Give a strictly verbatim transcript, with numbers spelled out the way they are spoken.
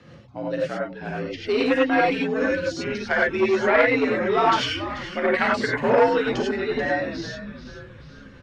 on the front page. Even mighty words seem slightly Israeli and lush when it comes to crawling into the dens.